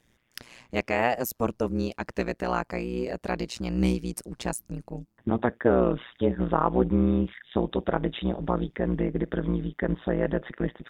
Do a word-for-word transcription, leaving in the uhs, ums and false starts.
Jaké sportovní aktivity lákají tradičně nejvíc účastníků? No tak z těch závodních jsou to tradičně oba víkendy, kdy první víkend se jede cyklistická